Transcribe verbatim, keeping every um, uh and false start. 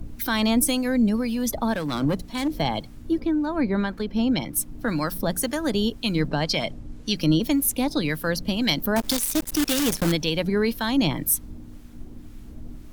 Financing your new or used auto loan with PenFed, you can lower your monthly payments for more flexibility in your budget. You can even schedule your first payment for up to sixty days from the date of your refinance.